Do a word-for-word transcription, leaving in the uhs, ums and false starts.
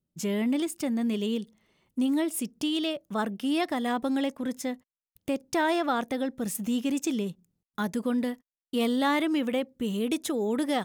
Journalist എന്ന നിലയിൽ, നിങ്ങൾ സിറ്റിയിലെ വർഗീയ കലാപങ്ങളെക്കുറിച്ച് തെറ്റായ വാർത്തകൾ പ്രസിദ്ധീകരിച്ചില്ലേ? അതുകൊണ്ട് എല്ലാരും ഇവിടെ പേടിച്ച് ഓടുകാ.